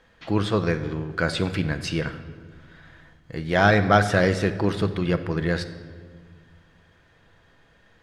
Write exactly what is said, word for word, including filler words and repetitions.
curso de educación financiera. Ya en base a ese curso tú ya podrías